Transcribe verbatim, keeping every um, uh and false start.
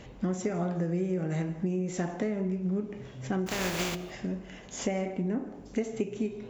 Not say all the way you'll have me. Sometimes I'll be good, sometimes I'll be sad, you know. Just take it.